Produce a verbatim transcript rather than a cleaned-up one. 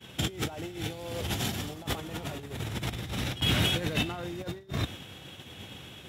गाड़ी जो मुन्ना पांडे में खड़ी है, ये घटना हुई है अभी